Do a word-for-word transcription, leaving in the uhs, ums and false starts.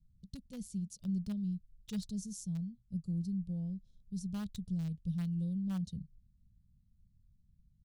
took their seats on the dummy just as the sun, a golden ball, was about to glide behind Lone Mountain.